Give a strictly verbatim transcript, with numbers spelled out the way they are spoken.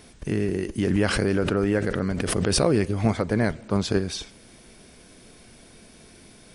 eh, y el viaje del otro día que realmente fue pesado y el que vamos a tener. Entonces,